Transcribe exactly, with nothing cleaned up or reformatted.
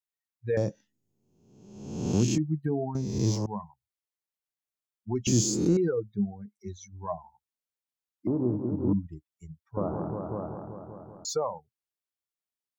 that what you were doing is wrong. What you're still doing is wrong. It is rooted in pride. So,